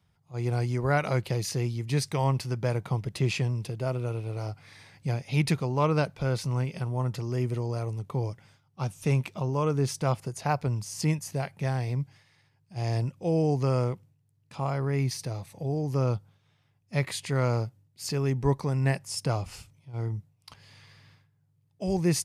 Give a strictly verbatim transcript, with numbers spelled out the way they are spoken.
oh, you know, you were at O K C, you've just gone to the better competition, to da da da da da da. You know, he took a lot of that personally and wanted to leave it all out on the court. I think a lot of this stuff that's happened since that game and all the Kyrie stuff, all the extra silly Brooklyn Nets stuff, you know, all this